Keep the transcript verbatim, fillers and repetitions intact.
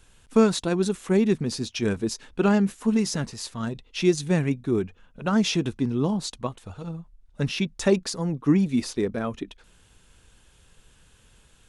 First I was afraid of Missus Jervis, but I am fully satisfied. She is very good, and I should have been lost but for her, and she takes on grievously about it.